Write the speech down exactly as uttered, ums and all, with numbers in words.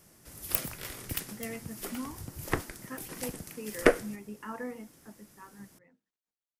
There is a small, cup-shaped crater near the outer edge of the southern rim.